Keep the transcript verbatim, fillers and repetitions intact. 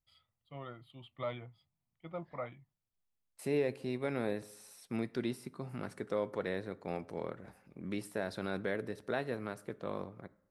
sobre sus playas. ¿Qué tal por ahí? Sí, aquí, bueno, es muy turístico, más que todo por eso, como por vistas, zonas verdes, playas, más que todo.